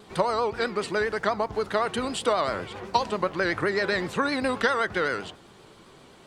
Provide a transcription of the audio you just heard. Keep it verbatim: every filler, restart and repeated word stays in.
toiled endlessly to come up with cartoon stars, ultimately creating three new characters.